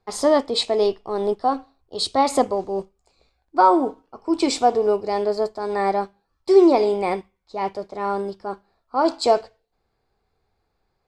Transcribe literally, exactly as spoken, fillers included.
Már szaladt is felék Annika, és persze Bobó. Vau! A kutyus vadul ugrándozott Annára. Tűnj el innen! Kiáltott rá Annika. Hagyd csak!